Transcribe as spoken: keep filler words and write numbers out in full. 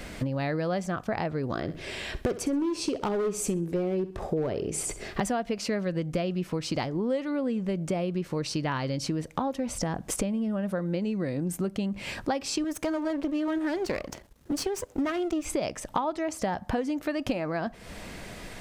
Anyway, I realized not for everyone. But to me, she always seemed very poised. I saw a picture of her the day before she died, literally the day before she died, and she was all dressed up, standing in one of her many rooms, looking like she was going to live to be one hundred. And she was ninety-six, all dressed up, posing for the camera.